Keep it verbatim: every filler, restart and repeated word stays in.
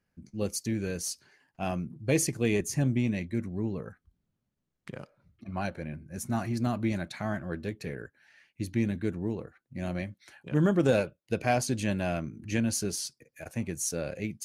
let's do this. Um, basically, it's him being a good ruler. Yeah. In my opinion, it's not, he's not being a tyrant or a dictator. He's being a good ruler. You know what I mean? Yeah. Remember the, the passage in um, Genesis, I think it's uh, eighteen,